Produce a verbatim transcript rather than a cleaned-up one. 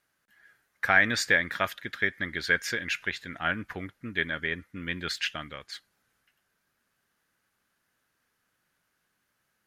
Keines der in Kraft getretenen Gesetze entspricht in allen Punkten den erwähnten Mindeststandards.